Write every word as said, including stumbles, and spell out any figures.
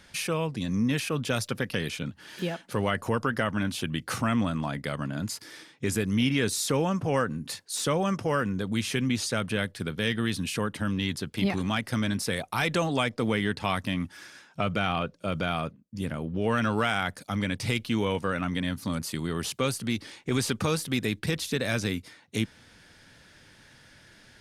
The initial justification yep. for why corporate governance should be Kremlin-like governance is that media is so important, so important that we shouldn't be subject to the vagaries and short-term needs of people yeah. who might come in and say, I don't like the way you're talking about, about you know, war in Iraq. I'm going to take you over and I'm going to influence you. We were supposed to be, it was supposed to be, they pitched it as a, a